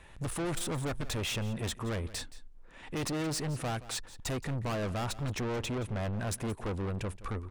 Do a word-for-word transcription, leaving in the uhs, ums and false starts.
The force of repetition is great. It is, in fact, taken by a vast majority of men as the equivalent of proof.